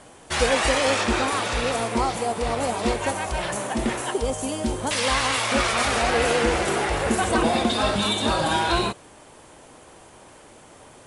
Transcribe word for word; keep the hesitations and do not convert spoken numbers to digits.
别说话，别跑，别别了我真，别心狠辣，别看我。